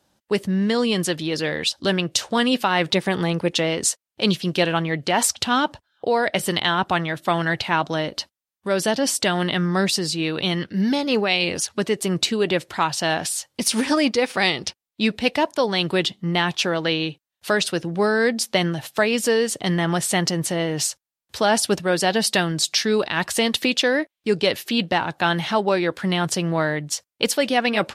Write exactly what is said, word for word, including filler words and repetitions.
with millions of users learning twenty-five different languages, and you can get it on your desktop or as an app on your phone or tablet. Rosetta Stone immerses you in many ways with its intuitive process. It's really different. You pick up the language naturally, first with words, then the phrases, and then with sentences. Plus, with Rosetta Stone's True Accent feature, you'll get feedback on how well you're pronouncing words. It's like having a